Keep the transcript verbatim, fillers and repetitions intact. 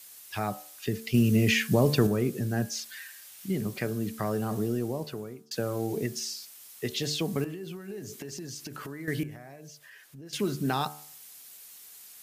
top fifteen-ish welterweight, and that's, you know, Kevin Lee's probably not really a welterweight. So it's it's just so, but it is what it is. This is the career he has. This was not